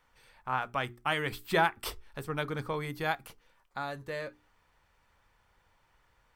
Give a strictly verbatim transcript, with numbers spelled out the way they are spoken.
uh, by Irish Jack, as we're now going to call you, Jack. And uh,